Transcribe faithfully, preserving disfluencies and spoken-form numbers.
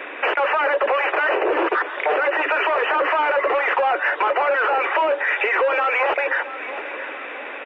Shot fired at the police station. Shot fired at the police squad. My partner's on foot. He's going down the alley.